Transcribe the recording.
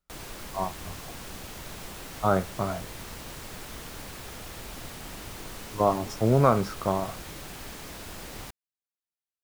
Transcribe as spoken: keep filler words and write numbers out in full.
ああ、はいはい。わあ、そうなんですか。